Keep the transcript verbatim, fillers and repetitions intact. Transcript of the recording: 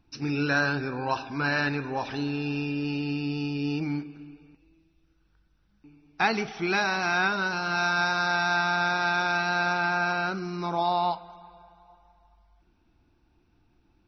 بسم الله الرحمن الرحيم ألف لام را